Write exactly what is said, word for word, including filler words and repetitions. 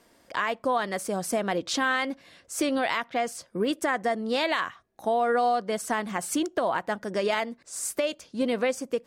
icon na si Jose Marichan, singer-actress Rita Daniela, Coro de San Jacinto at ang Cagayan State University